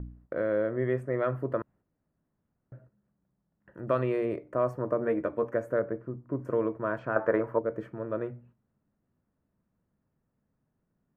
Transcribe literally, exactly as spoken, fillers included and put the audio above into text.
ö, művész néven fut a... Dani, te azt mondtad még itt a podcast előtt, hogy tudsz róluk más háttérinfokat is mondani.